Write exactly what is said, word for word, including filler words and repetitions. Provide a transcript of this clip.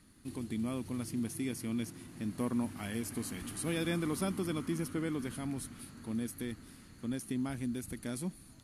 Han continuado con las investigaciones en torno a estos hechos. Soy Adrián de los Santos de Noticias P B, los dejamos con, este, con esta imagen de este caso.